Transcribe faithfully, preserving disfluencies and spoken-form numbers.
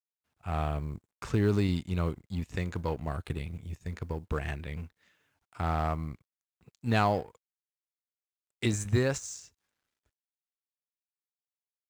Um, clearly, you know, you think about marketing, you think about branding. Um, now, is this